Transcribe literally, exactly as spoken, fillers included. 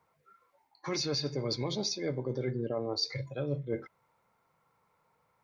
Пользуясь этой возможностью, я благодарю Генерального секретаря за прекрасную